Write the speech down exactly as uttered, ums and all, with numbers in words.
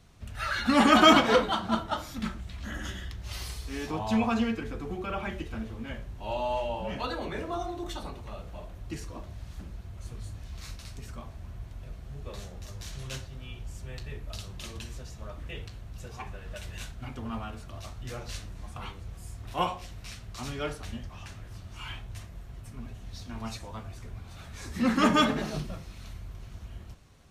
えー、どっちも初めての人はどこから入ってきたんでしょうね。あ、ね、あでもメルマガの読者さんとかやっぱですか。そうですね。ですか。いや僕はもうあの友達に勧めてあのブログにさせてもらって来させていただいたんで。なんてお名前ですか。五十嵐正弘です。あ、あの五十嵐さんね。あ、はい。いつの間に名前しかわかんないですけど。